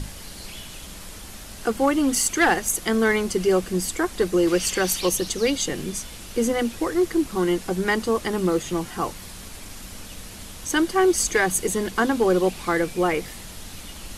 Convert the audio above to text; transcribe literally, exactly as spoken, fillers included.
Avoiding stress and learning to deal constructively with stressful situations is an important component of mental and emotional health. Sometimes stress is an unavoidable part of life.